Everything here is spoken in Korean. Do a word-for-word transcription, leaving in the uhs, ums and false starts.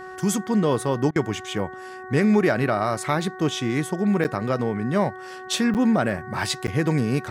두 스푼 넣어서 녹여보십시오. 맹물이 아니라 사십 도씨 소금물에 담가 놓으면요 칠 분 만에 맛있게 해동이